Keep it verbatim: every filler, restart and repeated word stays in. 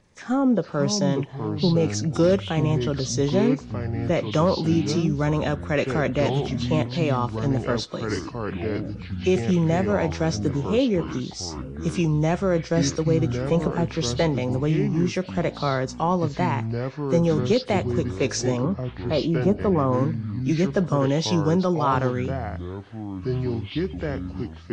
Become the person who makes good financial decisions that don't lead to you running up credit card debt that you can't pay off in the first place. If you never address the behavior piece, if you never address the way that you think about your spending, the way you use your credit cards, all of that, then you'll get that quick fix thing, right? You get the loan, you get the bonus, you win the lottery. Then you'll get that quick fix.